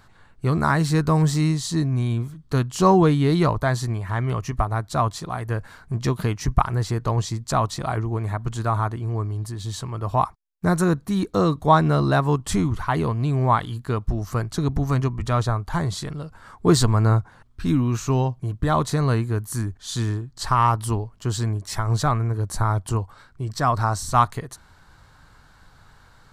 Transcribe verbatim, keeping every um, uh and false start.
有哪一些东西是你的周围也有，但是你还没有去把它罩起来的，你就可以去把那些东西罩起来，如果你还不知道它的英文名字是什么的话。那这个第二关呢 Level 二还有另外一个部分，这个部分就比较像探险了。为什么呢？譬如说你标签了一个字是插座，就是你墙上的那个插座，你叫它 socket。